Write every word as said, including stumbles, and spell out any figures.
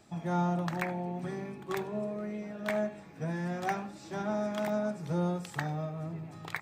I got a home in glory land that outshines the sun.